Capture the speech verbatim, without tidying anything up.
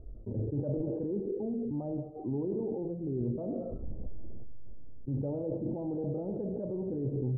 Tem cabelo crespo, mais loiro ou vermelho, sabe? Então ela é tipo uma mulher branca de cabelo crespo.